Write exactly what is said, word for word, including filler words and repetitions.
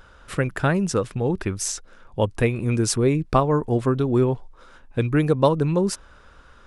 Different kinds of motives obtain in this way power over the will and bring about the most